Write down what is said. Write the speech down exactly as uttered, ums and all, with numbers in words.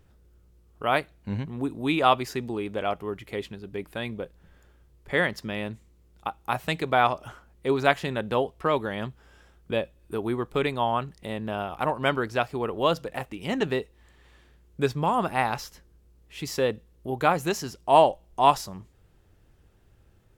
right? Mm-hmm. We we obviously believe that outdoor education is a big thing, but parents, man, I, I think about, it was actually an adult program that, that we were putting on, and uh, I don't remember exactly what it was, but at the end of it, this mom asked, she said, well, guys, this is all awesome,